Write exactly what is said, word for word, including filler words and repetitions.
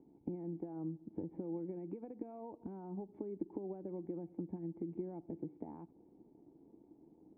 And um, so we're going to give it a go. Uh, hopefully the cool weather will give us some time to gear up as a staff.